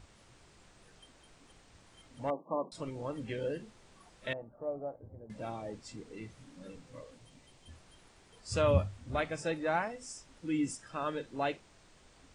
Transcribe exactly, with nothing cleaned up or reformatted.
Mark Prop twenty-one, good. And Krogan is gonna die to a flamethrower. So, like I said, guys, please comment, like,